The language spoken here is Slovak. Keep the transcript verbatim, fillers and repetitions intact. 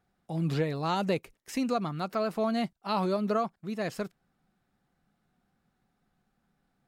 Ondřej Ládek. Ksindla mám na telefóne. Ahoj Ondro, vítaj v srdci.